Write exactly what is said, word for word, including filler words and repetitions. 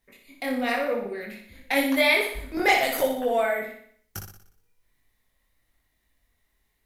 and ladder ward, and then medical ward.